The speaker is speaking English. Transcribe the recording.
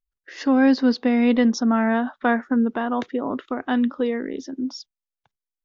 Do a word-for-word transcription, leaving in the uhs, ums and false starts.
Shores was buried in Samara, far from the battlefield, for unclear reasons.